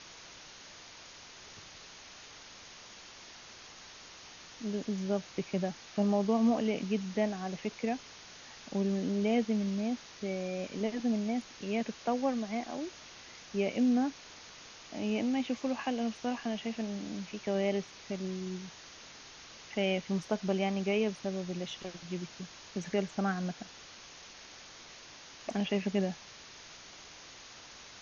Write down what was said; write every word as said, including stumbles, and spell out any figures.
ب- بالظبط كده، فالموضوع مقلق جدا على فكرة. ولازم الناس آه، لازم الناس يا تتطور معاه قوي، يا اما يا اما يشوفوا له حل. انا بصراحة انا شايفة ان في كوارث في ال... في في المستقبل يعني جاية بسبب الشات جي بي تي، الذكاء الاصطناعي عامة. انا شايفة كده.